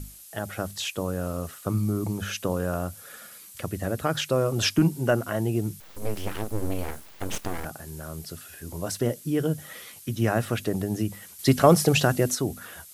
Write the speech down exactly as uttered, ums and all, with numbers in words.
Erbschaftssteuer, Vermögenssteuer, Kapitalertragssteuer, und es stünden dann einige Milliarden mehr an Steuereinnahmen zur Verfügung. Was wäre Ihre Idealvorstellung? Denn Sie, Sie trauen es dem Staat ja zu.